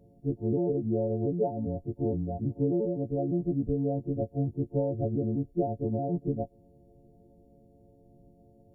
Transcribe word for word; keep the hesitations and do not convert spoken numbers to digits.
Che colore viene vogliamo a seconda, il colore naturalmente dipende anche da con che cosa viene mischiato, ma anche da